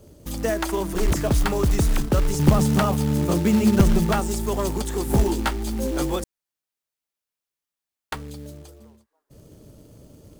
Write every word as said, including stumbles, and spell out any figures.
Tijd voor vriendschapsmodus, dat is pas straf. Verbinding, dat is de basis voor een goed gevoel.